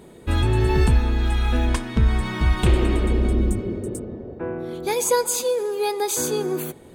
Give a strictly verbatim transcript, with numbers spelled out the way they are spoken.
两厢情愿的幸福。